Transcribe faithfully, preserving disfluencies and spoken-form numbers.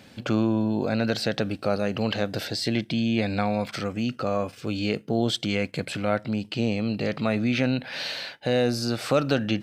to another setup because I don't have the facility, and now after a week of post A I capsule art me came that my vision has further